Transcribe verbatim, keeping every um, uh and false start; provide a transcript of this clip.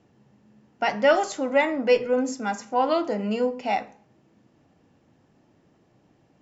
but those who rent bedrooms must follow the new cap